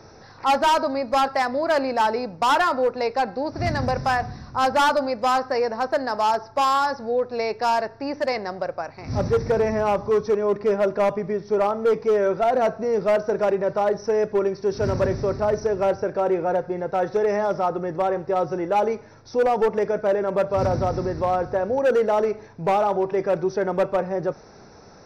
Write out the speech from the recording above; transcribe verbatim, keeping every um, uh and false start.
आजाद उम्मीदवार तैमूर अली लाली बारह वोट लेकर दूसरे नंबर पर, आजाद उम्मीदवार सैयद हसन नवाज पांच वोट लेकर तीसरे नंबर पर हैं। अपडेट कर रहे हैं आपको चिन्योट के हल्का पीपी चौरानवे के गैर हतमी गैर सरकारी नताइज से। पोलिंग स्टेशन नंबर एक सौ अट्ठाईस से गैर सरकारी गैर हतमी नताइज दे रहे हैं। आजाद उम्मीदवार इम्तियाज अली लाली सोलह वोट लेकर पहले नंबर पर, आजाद उम्मीदवार तैमूर अली लाली बारह वोट लेकर दूसरे नंबर पर हैं। जब